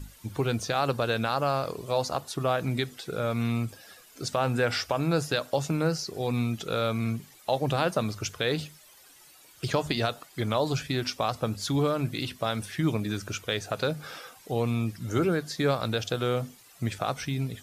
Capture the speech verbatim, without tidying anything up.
Potenziale bei der NADA raus abzuleiten gibt. Ähm, es war ein sehr spannendes, sehr offenes und ähm, auch unterhaltsames Gespräch. Ich hoffe, ihr habt genauso viel Spaß beim Zuhören, wie ich beim Führen dieses Gesprächs hatte und würde jetzt hier an der Stelle mich verabschieden. Ich